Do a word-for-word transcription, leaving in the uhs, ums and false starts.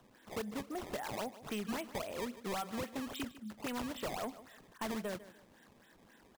kids with Michelle, Steve my Faye, loved listening she came on the show, having the